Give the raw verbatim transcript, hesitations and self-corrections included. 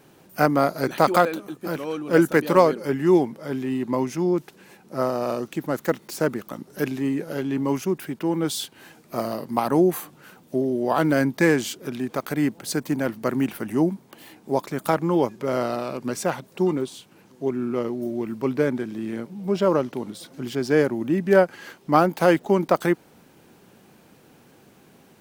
أما الطاقات البترول اليوم اللي موجود آه كيف ما ذكرت سابقا اللي اللي موجود في تونس آه معروف، وعندنا إنتاج اللي تقريب ستين ألف برميل في اليوم. وقت اللي قارنوه بمساحة تونس والبلدان اللي مجاورة لتونس الجزائر وليبيا معناتها يكون تقريبا